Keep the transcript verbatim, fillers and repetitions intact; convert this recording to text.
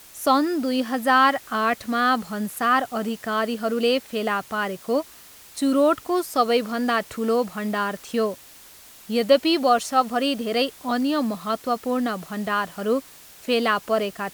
सन् दुई हजार आठमा भन्सार अधिकारीहरूले फेला पारेको चुरोटको सबैभन्दा ठुलो भण्डार थियो, यद्यपि वर्षभरि धेरै अन्य महत्त्वपूर्ण भण्डारहरू फेला परेका